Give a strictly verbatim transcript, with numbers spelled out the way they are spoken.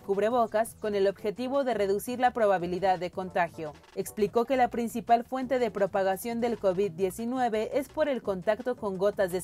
cubrebocas con el objetivo de reducir la probabilidad de contagio. Explicó que la principal fuente de propagación del COVID diecinueve es por el contacto con gotas de